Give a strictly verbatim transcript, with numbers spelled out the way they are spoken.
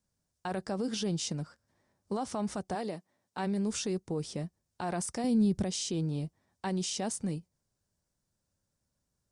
О роковых женщинах, ла фам фатале, о минувшей эпохе, о раскаянии и прощении, о несчастной